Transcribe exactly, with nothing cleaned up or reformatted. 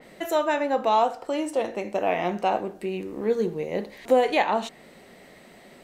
myself having a bath. Please don't think that I am. That would be really weird. But yeah, I'll